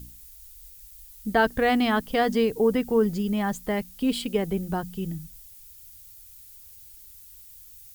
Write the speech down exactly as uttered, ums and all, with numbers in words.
डाक्टरै ने आखेआ जे ओह्दे कोल जीने आस्तै किश गै दिन बाकी न।